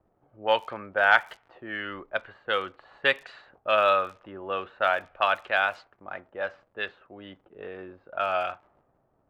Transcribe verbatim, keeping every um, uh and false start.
Welcome back to episode six of the Low Side Podcast. My guest this week is uh,